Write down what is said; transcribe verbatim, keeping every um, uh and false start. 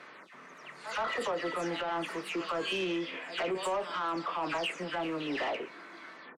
وقتی بازیکن میذارن تو چیپادی ولی باز هم کامبک میزنی و میبری.